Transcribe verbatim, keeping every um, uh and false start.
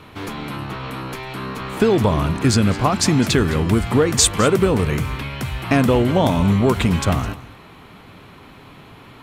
Filbond is an epoxy material with great spreadability and a long working time.